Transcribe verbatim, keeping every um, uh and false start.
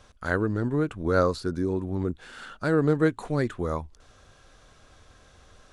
"I remember it well," said the old woman. "I remember it quite well."